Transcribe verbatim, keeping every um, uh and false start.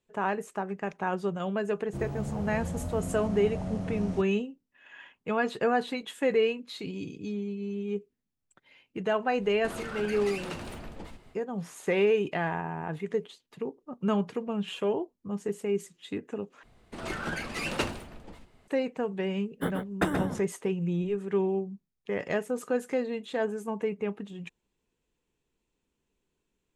detalhe se estava em cartaz ou não, mas eu prestei atenção nessa situação dele com o Pinguim. Eu, ach- eu achei diferente e, e, e dá uma ideia assim meio, eu não sei, a vida de Truman, não, Truman Show, não sei se é esse o título. Tem também, não, não sei se tem livro. É, essas coisas que a gente às vezes não tem tempo de